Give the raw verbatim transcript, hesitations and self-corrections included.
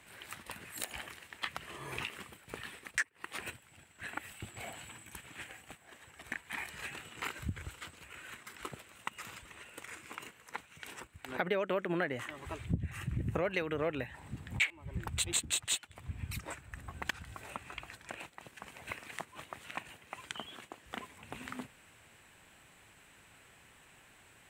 அப்படியே ஓட்டு ஓட்டு முன்னாடியே ரோட்லேயே விடு ரோட்ல